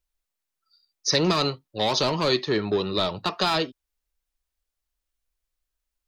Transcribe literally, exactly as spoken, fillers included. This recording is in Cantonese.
請問我想去屯門良德街